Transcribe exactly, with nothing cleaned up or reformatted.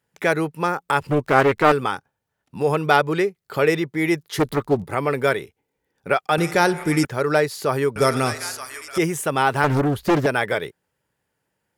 का रूपमा आफ्नो कार्यकालमा, मोहन बाबुले खडेरी पीडित क्षेत्रको भ्रमण गरे र अनिकाल पीडितहरूलाई सहयोग गर्न केही समाधानहरू सिर्जना गरे।